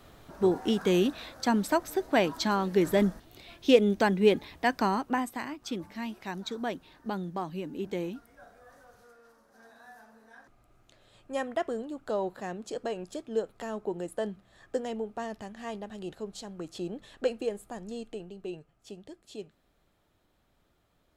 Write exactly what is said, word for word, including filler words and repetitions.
Bộ Y tế chăm sóc sức khỏe cho người dân. Hiện toàn huyện đã có ba xã triển khai khám chữa bệnh bằng bảo hiểm y tế. Nhằm đáp ứng nhu cầu khám chữa bệnh chất lượng cao của người dân, từ ngày ba tháng hai năm hai nghìn không trăm mười chín, Bệnh viện Sản Nhi tỉnh Ninh Bình chính thức triển